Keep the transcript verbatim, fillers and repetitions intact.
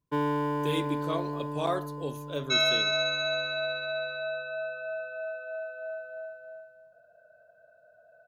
They become a part of everything.